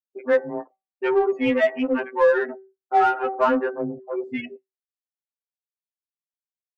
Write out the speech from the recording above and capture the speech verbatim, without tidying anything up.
witness, there will be that English word uh, abundantly proceed.